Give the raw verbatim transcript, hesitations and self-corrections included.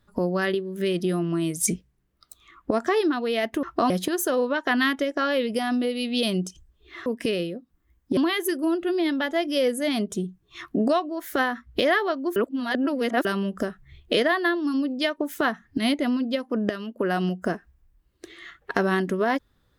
obwali buva eri omwezi. Wakayima bwe yatuuka yakyusa obubaka n'ateekawo ebigambo ebibye nti ukeeyo omwezi guntumye mbategeeze nti gwo gufa era bwe gufa kumaddu gwetalamuka era nammwe mujja kufa naye temujja kuddamu kulamuka. Abantu ba